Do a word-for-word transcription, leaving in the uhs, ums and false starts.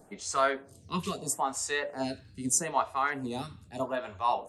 So I've got this one set at, you can see my phone here, at eleven volts.